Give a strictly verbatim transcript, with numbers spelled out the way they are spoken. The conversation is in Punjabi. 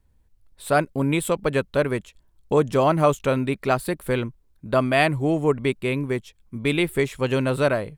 ਸੰਨ ਉੱਨੀ ਸੌ ਪਝੱਤਰ ਵਿੱਚ, ਉਹ John ਹਊਸਟਨ the classic film 'the man who would B king' ਵਿੱਚ ਬਿਲੀ ਫਿਸ਼ ਵਜੋਂ ਨਜ਼ਰ ਆਏ।